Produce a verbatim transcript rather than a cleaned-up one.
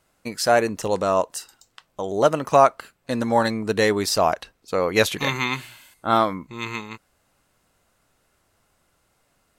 excited until about eleven o'clock in the morning the day we saw it. So yesterday. Mm-hmm. Um, mm-hmm.